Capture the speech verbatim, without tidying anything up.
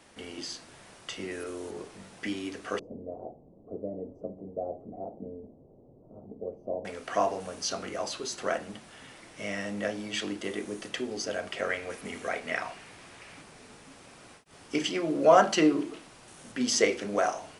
is to be the person that prevented something bad from happening um, or solving a problem when somebody else was threatened. And I usually did it with the tools that I'm carrying with me right now. If you want to be safe and well,